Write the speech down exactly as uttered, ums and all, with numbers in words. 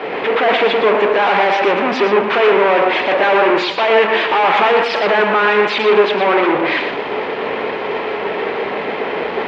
The precious book that thou hast given us. And we pray, Lord, that thou would inspire our hearts and our minds here this morning.